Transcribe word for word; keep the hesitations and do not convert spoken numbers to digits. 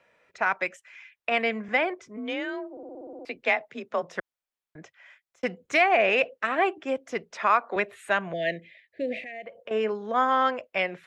topics and invent new to get people to respond. Today, I get to talk with someone who had a long and